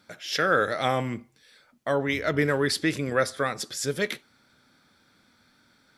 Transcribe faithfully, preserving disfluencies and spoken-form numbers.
Sure. Um, are we I mean, are we speaking restaurant specific?